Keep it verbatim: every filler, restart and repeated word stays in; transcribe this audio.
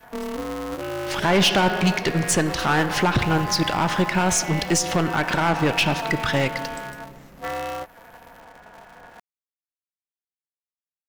Freistaat liegt im zentralen Flachland Südafrikas und ist von Agrarwirtschaft geprägt.